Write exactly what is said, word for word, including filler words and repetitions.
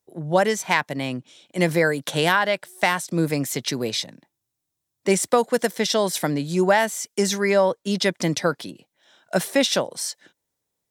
what is happening in a very chaotic, fast-moving situation. They spoke with officials from the U S, Israel, Egypt, and Turkey. Officials